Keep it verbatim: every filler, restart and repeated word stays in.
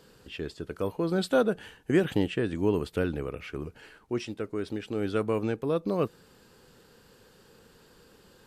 Часть — это колхозное стадо, верхняя часть — головы Сталина и Ворошилова. Очень такое смешное и забавное полотно.